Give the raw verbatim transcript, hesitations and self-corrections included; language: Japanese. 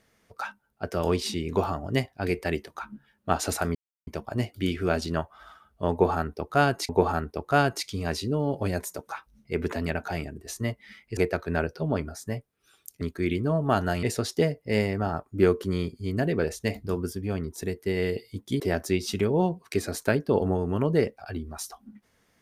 とか、あとは美味しいご飯をね、あげたりとか、まあ、ささみとかね、ビーフ味のご飯とか、ご飯とか、チキン味のおやつとか、え豚にゃらかんやらですね、あげたくなると思いますね。肉入りの、まあ、軟そして、えー、まあ、病気になればですね、動物病院に連れて行き、手厚い治療を受けさせたいと思うものでありますと。